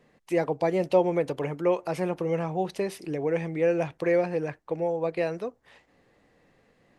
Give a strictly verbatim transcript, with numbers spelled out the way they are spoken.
te acompaña en todo momento. Por ejemplo, haces los primeros ajustes y le vuelves a enviar las pruebas de las cómo va quedando